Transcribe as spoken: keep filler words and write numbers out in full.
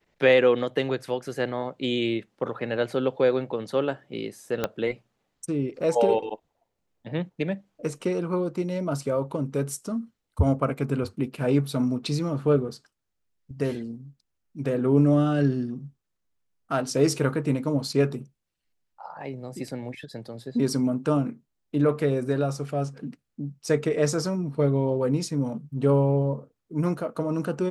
pero no tengo Xbox, o sea, no, y por lo general solo juego en consola y es en la Play. Sí, es que, O, ujú, dime. es que el juego tiene demasiado contexto como para que te lo explique ahí. Son muchísimos juegos. Del, del uno al, al seis creo que tiene como siete. Ay, no, sí son muchos entonces. Y es un montón. Y lo que es de las sofás, sé que ese es un juego buenísimo. Yo nunca, como nunca tuve